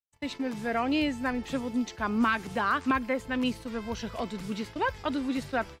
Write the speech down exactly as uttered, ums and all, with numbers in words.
Jesteśmy w Weronie, jest z nami przewodniczka Magda. Magda jest na miejscu we Włoszech od dwudziestu lat. Od dwudziestu lat